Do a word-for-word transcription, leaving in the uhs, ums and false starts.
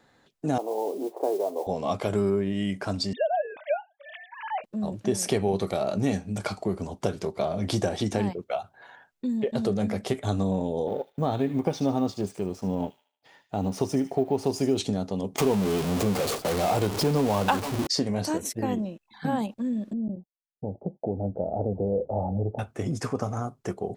なあの、西海岸の方の明るい感じ。で、スケボーとかね、かっこよく乗ったりとか、ギター弾いたりとか。で、あとなんか、けあの、まあ、あれ昔の話ですけど、その、あの、卒業高校卒業式の後のプロムの文化とかがあるっていうのもある知りましたし。確かに。はい。うんうん。もう結構なんかあれで、ああ、アメリカっていいとこだなってこう